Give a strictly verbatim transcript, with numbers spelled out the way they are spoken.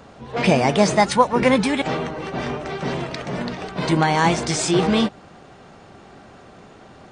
Okay, I guess that's what we're gonna do to... Do my eyes deceive me?